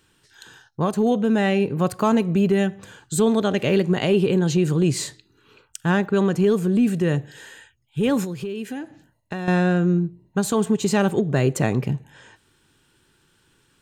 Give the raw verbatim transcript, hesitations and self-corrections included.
Wat hoort bij mij? Wat kan ik bieden? Zonder dat ik eigenlijk mijn eigen energie verlies. Ja, ik wil met heel veel liefde heel veel geven. Um, maar soms moet je zelf ook bijtanken.